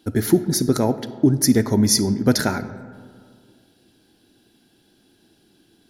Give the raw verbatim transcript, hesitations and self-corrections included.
Befugnisse beraubt und sie der Kommission übertragen.